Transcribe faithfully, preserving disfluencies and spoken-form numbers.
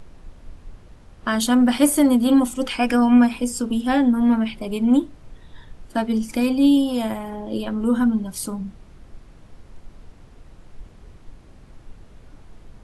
عشان بحس ان دي المفروض حاجة هم يحسوا بيها ان هم محتاجيني، فبالتالي آه، يعملوها من نفسهم.